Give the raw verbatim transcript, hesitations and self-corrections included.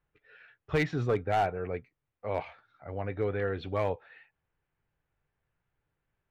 places like that are like, oh, I want to go there as well.